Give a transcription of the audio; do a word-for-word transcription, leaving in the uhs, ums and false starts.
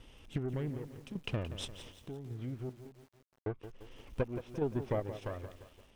He remained there for two terms, doing his usual work, but was still dissatisfied.